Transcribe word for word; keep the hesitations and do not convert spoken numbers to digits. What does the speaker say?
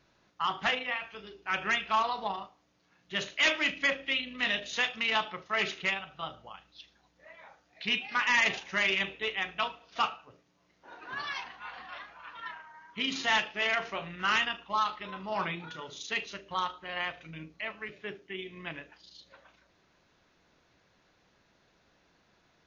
I'll pay you after the, I drink all I want. Just every fifteen minutes, set me up a fresh can of Budweiser. Keep my ashtray empty and don't fuck with it. He sat there from nine o'clock in the morning till six o'clock that afternoon, every fifteen minutes.